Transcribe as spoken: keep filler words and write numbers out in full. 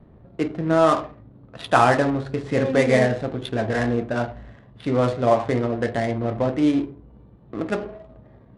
इतना स्टारडम उसके सिर पे गया हम्म। ऐसा कुछ लग रहा नहीं था। She was laughing all the time और बहुत ही मतलब